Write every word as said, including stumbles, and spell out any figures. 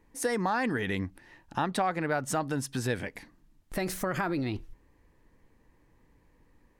Say mind reading, I'm talking about something specific. Thanks for having me.